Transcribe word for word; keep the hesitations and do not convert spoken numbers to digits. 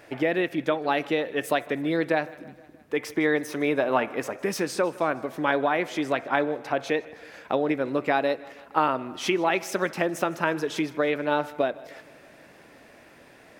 I get it if you don't like it. It's like the near-death experience for me that like, it's like, this is so fun. But for my wife, she's like, I won't touch it. I won't even look at it. Um, she likes to pretend sometimes that she's brave enough, but